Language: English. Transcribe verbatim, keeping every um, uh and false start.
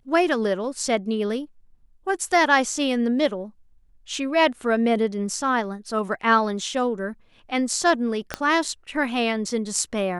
"Wait a little," said Neely. "What's that I see in the middle?" She read for a minute in silence over Alan's shoulder and suddenly clasped her hands in despair.